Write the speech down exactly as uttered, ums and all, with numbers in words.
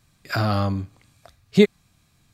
Um, here,